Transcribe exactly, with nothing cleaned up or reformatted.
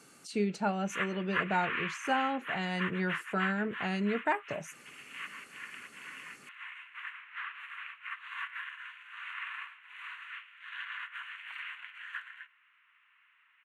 to tell us a little bit about yourself and your firm and your practice.